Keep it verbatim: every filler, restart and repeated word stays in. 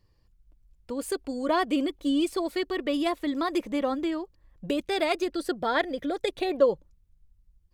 तुस पूरा दिन की सोफे पर बेहियै फिल्मां दिखदे रौंह्दे ओ? बेह्तर ऐ जे तुस बाह्‌र निकलो ते खेढो!